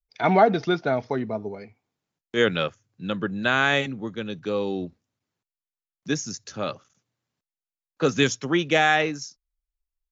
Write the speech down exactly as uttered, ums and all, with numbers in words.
I'm writing this list down for you, by the way. Fair enough. Number nine, we're going to go. This is tough because there's three guys